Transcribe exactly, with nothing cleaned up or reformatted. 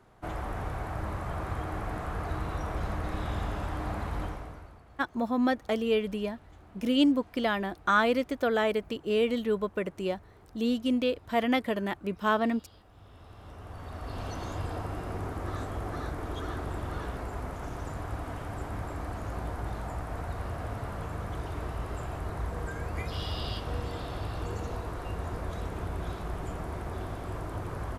മുഹമ്മദ് അലി എഴുതിയ ഗ്രീൻ ബുക്കിലാണ് ആയിരത്തിതൊള്ളായിരത്തിഏഴിൽ രൂപപ്പെടുത്തിയ ലീഗിന്റെ ഭരണഘടന വിഭാവനം ചെയ്തത്.